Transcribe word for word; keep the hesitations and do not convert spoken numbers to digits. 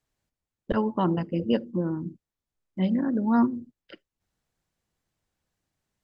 đâu còn là cái việc ờ, đấy nữa đúng không?